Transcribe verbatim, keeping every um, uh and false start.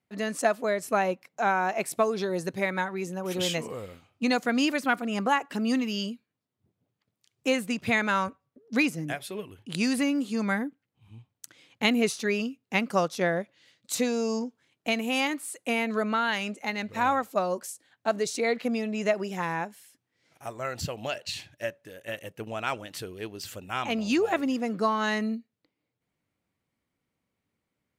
I've done stuff where it's like uh, exposure is the paramount reason that we're for doing sure. this. You know, for me, for Smart, Funny, and Black, community is the paramount reason. Absolutely. Using humor mm-hmm. and history and culture to enhance and remind and empower right. folks of the shared community that we have. I learned so much at the at the one I went to. It was phenomenal. And you like, haven't even gone